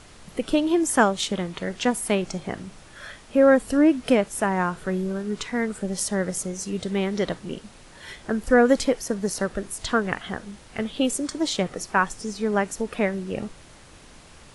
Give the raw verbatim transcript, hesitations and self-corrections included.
If the king himself should enter, just say to him, 'Here are three gifts I offer you in return for the services you demanded of me,' and throw the tips of the serpent's tongue at him, and hasten to the ship as fast as your legs will carry you."